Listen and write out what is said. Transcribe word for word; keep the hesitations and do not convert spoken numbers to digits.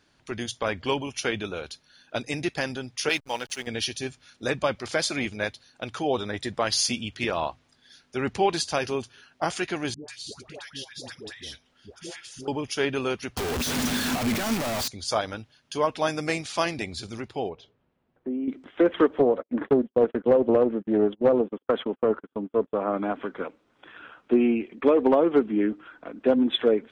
produced by Global Trade Alert, an independent trade monitoring initiative led by Professor Evenet and coordinated by C E P R. The report is titled Africa Resists Protectionist Temptation, the fifth Global Trade Alert report. I began by asking Simon to outline the main findings of the report. The fifth report includes both a global overview as well as a special focus on sub-Saharan Africa. The global overview uh, demonstrates